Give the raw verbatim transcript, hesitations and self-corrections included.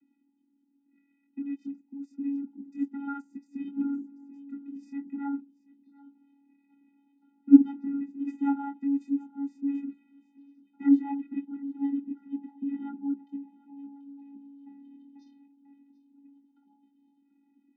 Очень вкусные, где-то раз сильно, сто пятьдесят грамм. Приготовить не салаты очень вкусные. Пожарить прикольные переработки.